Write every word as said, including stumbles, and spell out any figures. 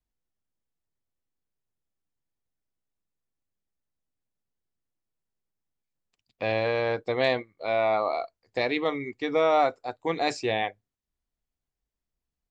آه، تمام. آه، تقريبا كده هت- هتكون آسيا يعني.